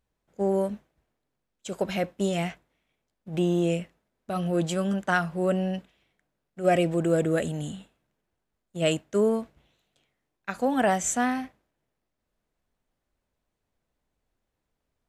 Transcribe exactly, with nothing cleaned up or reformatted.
Aku cukup happy ya di penghujung tahun dua ribu dua puluh dua ini. Yaitu aku ngerasa